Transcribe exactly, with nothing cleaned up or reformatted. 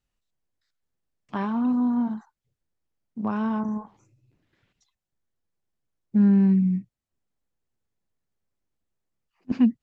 Ah, wow. Mm.